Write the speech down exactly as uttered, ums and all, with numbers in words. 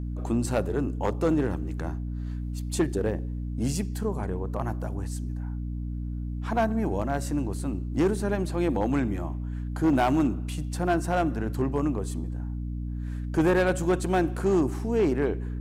군사들은 어떤 일을 합니까? 십칠 절에 이집트로 가려고 떠났다고 했습니다. 하나님이 원하시는 곳은 예루살렘 성에 머물며 그 남은 비천한 사람들을 돌보는 것입니다. 그대레가 죽었지만 그 후의 일을